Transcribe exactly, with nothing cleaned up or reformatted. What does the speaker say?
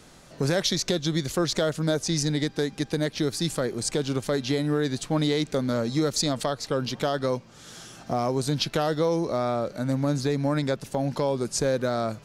Was actually scheduled to be the first guy from that season to get the get the next U F C fight. Was scheduled to fight January the twenty-eighth on the U F C on Fox card in Chicago. Uh, was in Chicago, uh, and then Wednesday morning got the phone call that said uh,